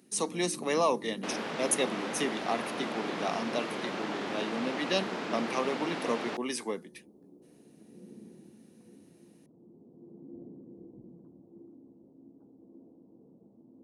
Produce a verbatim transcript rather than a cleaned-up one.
მსოფლიოს ყველა ოკეანეში დაწყებული ცივი არქტიკული და ანტარქტიკული რაიონებიდან დამთავრებული ტროპიკული ზღვებით.